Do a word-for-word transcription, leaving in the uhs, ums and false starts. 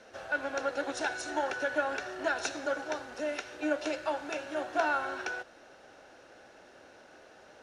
안면만 타고 잡지 못할 건 나 지금 너를 원해 이렇게 얽매여봐